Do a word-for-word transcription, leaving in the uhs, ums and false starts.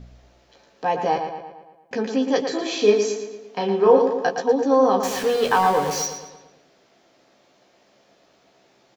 By then, completed two shifts and rode a total of three hours.